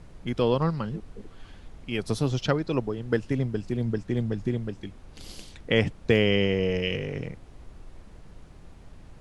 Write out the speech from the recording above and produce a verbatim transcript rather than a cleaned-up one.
y todo normal. Y entonces esos chavitos los voy a invertir, invertir, invertir, invertir, invertir. Este...